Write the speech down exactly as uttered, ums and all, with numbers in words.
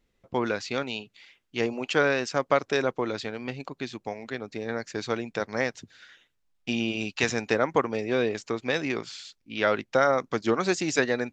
población y, y hay mucha de esa parte de la población en México que supongo que no tienen acceso al internet y que se enteran por medio de estos medios. Y ahorita, pues yo no sé si se hayan